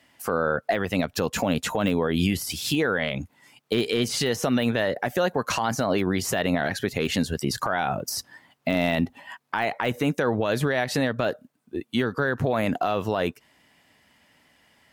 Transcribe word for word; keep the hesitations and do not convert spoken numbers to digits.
for everything up till twenty twenty we're used to hearing. It, it's just something that I feel like we're constantly resetting our expectations with these crowds. And I, I think there was reaction there, but your greater point of like